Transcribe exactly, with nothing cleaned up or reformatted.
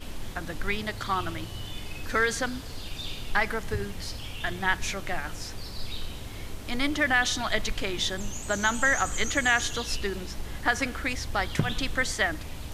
and the green economy, tourism, agri-foods, and natural gas. In international education, the number of international students has increased by twenty percent